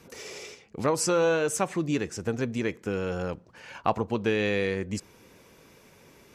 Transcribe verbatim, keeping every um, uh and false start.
Vreau să, să aflu direct, să te întreb direct, apropo de